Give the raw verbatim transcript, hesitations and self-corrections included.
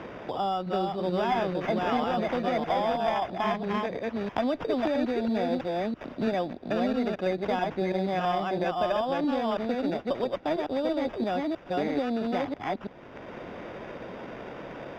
uh, those little labs as well. And so they're all that. And what's the wonder measure? You know, one did a great job doing it now, I know, but all I'm doing is pushing it. But what's fun, really like to know, I'm doing is that.